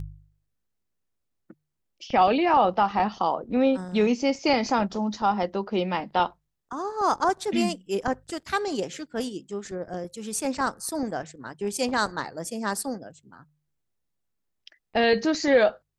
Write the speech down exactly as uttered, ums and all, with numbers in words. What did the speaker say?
调料倒还好，因为有一嗯，些线上中超还都可以买到。哦哦，这边也呃，就他们也是可以，就是呃，就是线上送的是吗？就是线上买了线下送的是吗？呃，就是